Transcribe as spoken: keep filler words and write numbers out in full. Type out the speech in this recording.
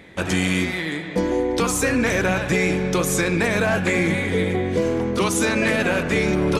To se ne radi, to se ne radi, to se ne radi, to